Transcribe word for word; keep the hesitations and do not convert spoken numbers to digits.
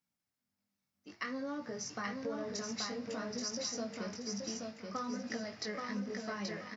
The analogous bipolar junction transistor circuit is the common collector amplifier.